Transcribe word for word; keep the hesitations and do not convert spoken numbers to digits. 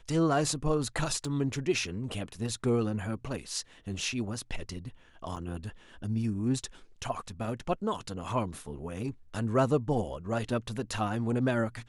Still, I suppose custom and tradition kept this girl in her place, and she was petted, honored, amused, talked about, but not in a harmful way, and rather bored right up to the time when America...